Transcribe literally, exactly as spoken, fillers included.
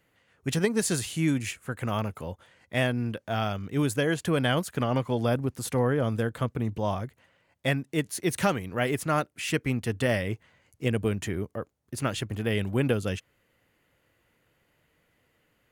which I think this is huge for Canonical. And um, it was theirs to announce. Canonical led with the story on their company blog. And it's it's coming, right? It's not shipping today in Ubuntu, or it's not shipping today in Windows. I